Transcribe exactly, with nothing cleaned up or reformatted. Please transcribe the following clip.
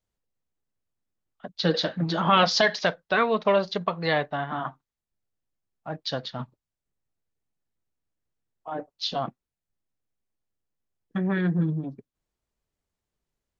अच्छा अच्छा, ज- हाँ सट सकता है, वो थोड़ा सा चिपक जाता है, हाँ। अच्छा अच्छा। अच्छा। हम्म हम्म हम्म।